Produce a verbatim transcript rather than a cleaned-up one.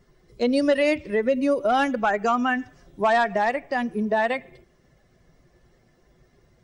Enumerate revenue earned by government via direct and indirect